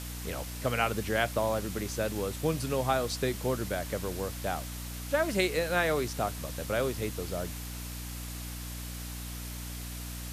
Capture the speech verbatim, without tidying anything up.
you know, coming out of the draft, all everybody said was, when's an Ohio State quarterback ever worked out? Which I always hate, and I always talk about that, but I always hate those arguments.